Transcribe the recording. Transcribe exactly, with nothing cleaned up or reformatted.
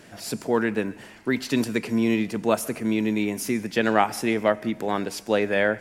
supported and reached into the community to bless the community and see the generosity of our people on display there.